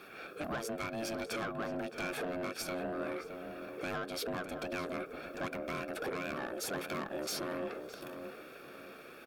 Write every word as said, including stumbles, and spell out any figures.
It wasn't that easy to tell one weekday from the next anymore. They all just melted together, like a bag of crayons left out in the sun.